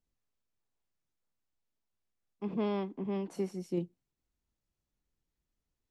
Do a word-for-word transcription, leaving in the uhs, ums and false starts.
Ujú, ujú, sí, sí, sí.